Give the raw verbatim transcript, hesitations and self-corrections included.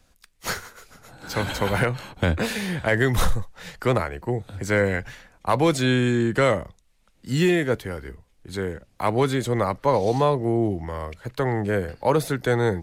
저, 저가요? 네. 아니, 그, 뭐, 그건 아니고, 이제, 아버지가 이해가 돼야 돼요. 이제, 아버지, 저는 아빠가 엄하고 막 했던 게, 어렸을 때는